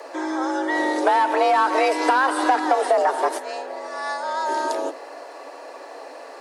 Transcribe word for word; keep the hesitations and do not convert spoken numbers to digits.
मैं अपनी आखिरी सांस तक तुमसे नफरत